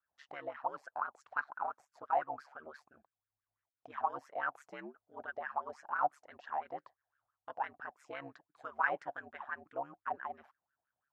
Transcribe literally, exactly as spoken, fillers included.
Stelle Hausarzt, Facharzt zu Reibungsverlusten. Die Hausärztin oder der Hausarzt entscheidet, ob ein Patient zur weiteren Behandlung an eine